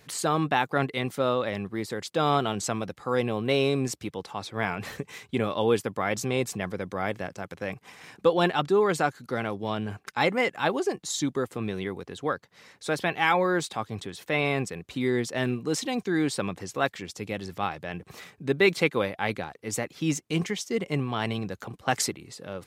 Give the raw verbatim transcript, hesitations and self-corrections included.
some background info and research done on some of the perennial names people toss around. You know, always the bridesmaids, never the bride, that type of thing. But when Abdul Razak Gurna won, I admit I wasn't super familiar with his work. So I spent hours talking to his fans and peers and listening through some of his lectures to get his vibe. And the big takeaway I got is that he's interested in mining the complexities of